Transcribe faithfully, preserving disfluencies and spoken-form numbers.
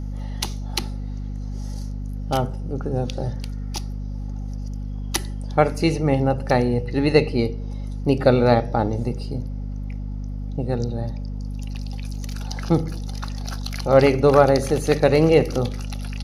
हाथ दुख जाता है। हर चीज़ मेहनत का ही है, फिर भी देखिए निकल रहा है पानी, देखिए निकल रहा है। और एक दो बार ऐसे ऐसे करेंगे तो